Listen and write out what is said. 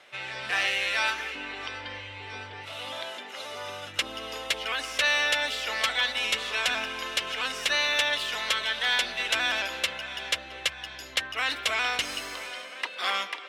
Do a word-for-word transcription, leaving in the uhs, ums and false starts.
Grandpa